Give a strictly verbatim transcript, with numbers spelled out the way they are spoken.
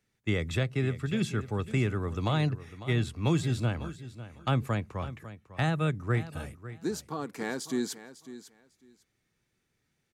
The executive producer for Theater of the Mind is Moses Znaimer. I'm Frank Proctor. Have a great night. This podcast is